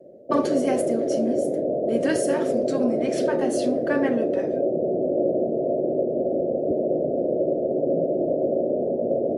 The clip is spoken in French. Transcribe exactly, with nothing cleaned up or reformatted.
Enthousiastes et optimistes, les deux sœurs font tourner l'exploitation comme elles le peuvent.